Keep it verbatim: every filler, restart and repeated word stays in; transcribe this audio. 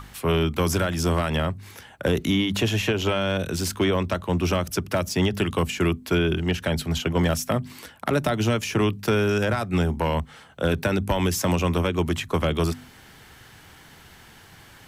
w, do zrealizowania. I cieszę się, że zyskuje on taką dużą akceptację nie tylko wśród mieszkańców naszego miasta, ale także wśród radnych, bo ten pomysł samorządowego Bycikowego